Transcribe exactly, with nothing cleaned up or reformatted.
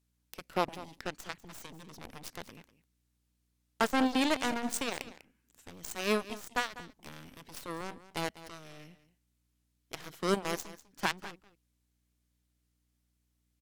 kan komme i kontakt med Senja, hvis man ønsker det. Og så en lille annoncering, for jeg sagde jo i starten af episoden, at øh, jeg havde fået en masse tanker